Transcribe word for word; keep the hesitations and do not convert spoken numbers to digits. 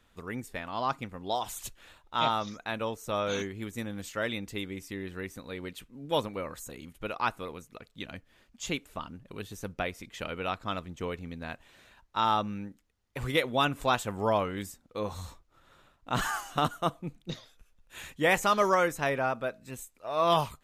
the Rings fan. I like him from Lost. Um, yes. And also, he was in an Australian T V series recently, which wasn't well received, but I thought it was, like, you know, cheap fun. It was just a basic show, but I kind of enjoyed him in that. Um, if we get one flash of Rose, ugh. Um, yes, I'm a Rose hater, but just, oh,